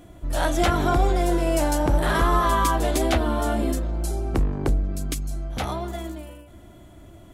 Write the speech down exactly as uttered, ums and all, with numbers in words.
'Cause you're holding me up. I really want you.